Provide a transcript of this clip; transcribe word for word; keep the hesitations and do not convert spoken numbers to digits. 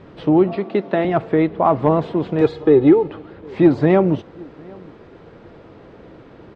Saúde que tenha feito avanços nesse período. Fizemos